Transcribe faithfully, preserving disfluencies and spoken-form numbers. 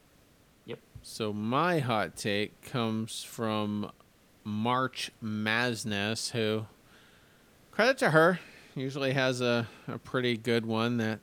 Yep. So my hot take comes from March Masness, who, credit to her, usually has a, a pretty good one that